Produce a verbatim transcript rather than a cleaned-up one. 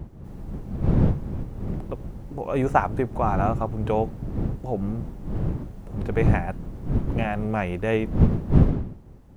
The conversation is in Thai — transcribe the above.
ผมอายุสามสิบกว่าแล้วครับคุณโจ๊กผมผมจะไปหางานใหม่ได้